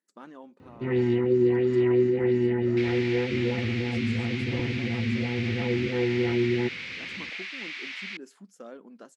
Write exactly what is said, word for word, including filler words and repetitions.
Es waren ja auch ein paar. Lass mal gucken und im Titel ist Futsal und das